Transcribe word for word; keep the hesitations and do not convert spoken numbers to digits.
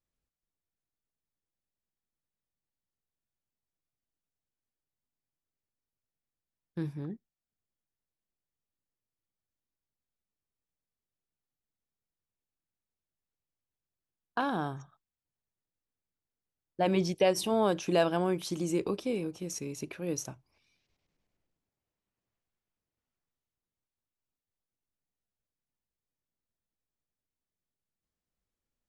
Mhm. Ah, la méditation, euh, tu l'as vraiment utilisée. Ok, ok, c'est c'est curieux ça.